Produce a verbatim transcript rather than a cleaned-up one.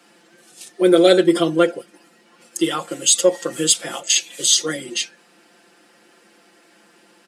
When the lead became liquid, the alchemist took from his pouch his syringe.